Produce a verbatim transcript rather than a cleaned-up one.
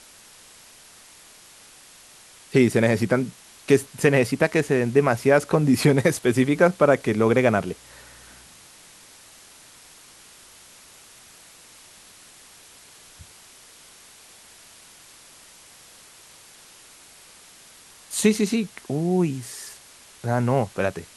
Sí, se necesitan que se necesita que se den demasiadas condiciones específicas para que logre ganarle. Sí, sí, sí. Uy. s- Ah, no, espérate.